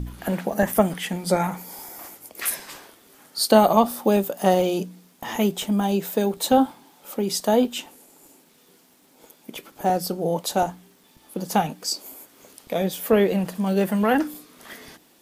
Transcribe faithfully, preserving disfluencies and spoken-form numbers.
and what their functions are. Start off with a H M A filter, three stage, which prepares the water for the tanks. Goes through into my living room.